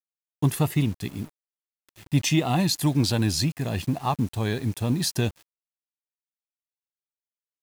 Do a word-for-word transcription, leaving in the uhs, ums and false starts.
und verfilmte ihn. Die G Is trugen seine siegreichen Abenteuer im Tornister